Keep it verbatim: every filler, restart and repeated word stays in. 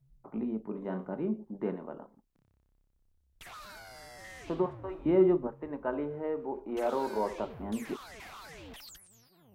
लिए ये पूरी जानकारी देने वाला हूँ। तो दोस्तों ये जो भर्ती निकाली है वो ए आर ओ रोहतक यानी कि